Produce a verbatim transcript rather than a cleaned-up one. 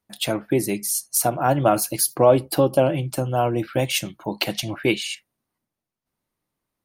actual physics, some animals exploit total internal reflection for catching fish.